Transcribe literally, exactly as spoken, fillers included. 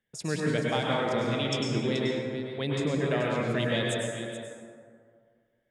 Customers can bet five dollars on any team to win, win two hundred dollars on free bets.